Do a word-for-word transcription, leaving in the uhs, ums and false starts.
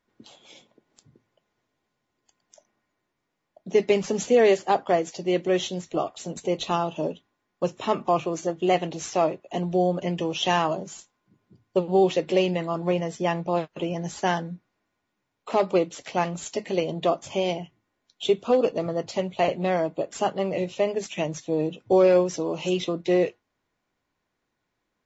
There'd been some serious upgrades to the ablutions block since their childhood, with pump bottles of lavender soap and warm indoor showers, the water gleaming on Rena's young body in the sun. Cobwebs clung stickily in Dot's hair. She pulled at them in the tin plate mirror, but something that her fingers transferred, oils or heat or dirt,